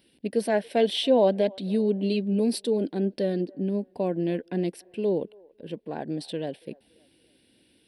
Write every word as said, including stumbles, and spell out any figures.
because I felt sure that you would leave no stone unturned, no corner unexplored, replied mister Elphick.